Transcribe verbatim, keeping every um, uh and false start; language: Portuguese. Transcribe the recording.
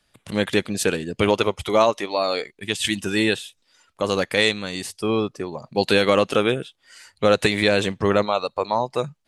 Primeiro queria conhecer a ilha. Depois voltei para Portugal, estive lá estes vinte dias por causa da queima e isso tudo, estive lá. Voltei agora outra vez. Agora tenho viagem programada para Malta.